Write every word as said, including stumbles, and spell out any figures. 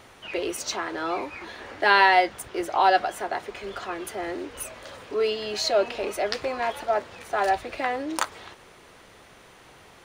based channel that is all about South African content. We showcase everything that's about South Africans